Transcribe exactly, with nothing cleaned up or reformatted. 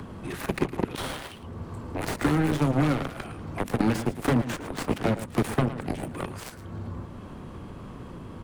the Forgiveness. My story is aware of the misadventures that have befallen you both.